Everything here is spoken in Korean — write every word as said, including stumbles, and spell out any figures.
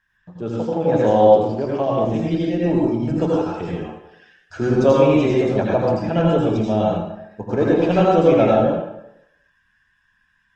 좀 소통에서 좀 무력화가 생길 때도 있는 것 같아요. 그 점이 이제 좀 약간 불편한 점이지만, 뭐 그래도 편한 점이라면